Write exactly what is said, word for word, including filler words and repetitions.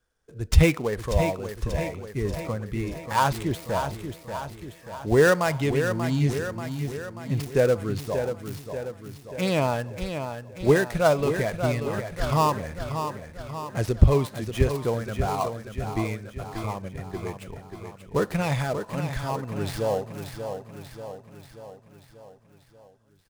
The takeaway for all this today is going to be ask yourself, where am I giving reason instead of result? And where could I look at being a common as opposed to just going about and being a common individual? Where can I have uncommon result?